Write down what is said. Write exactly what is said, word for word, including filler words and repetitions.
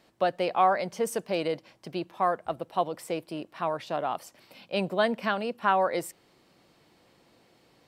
but they are anticipated to be part of the public safety power shutoffs. In Glenn County, power is